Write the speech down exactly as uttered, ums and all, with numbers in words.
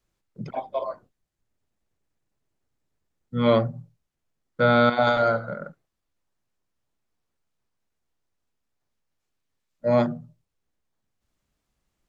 اه. ف اه